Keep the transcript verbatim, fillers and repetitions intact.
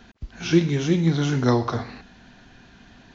жиги жиги зажигалка